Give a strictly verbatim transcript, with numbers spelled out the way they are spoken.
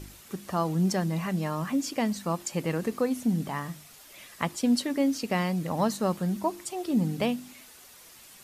부터 운전을 하며 한 시간 수업 제대로 듣고 있습니다. 아침 출근 시간 영어 수업은 꼭 챙기는데